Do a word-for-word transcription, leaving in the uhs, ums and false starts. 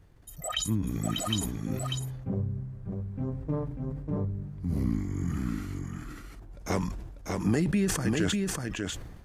Um, uh, maybe if I maybe just, if I just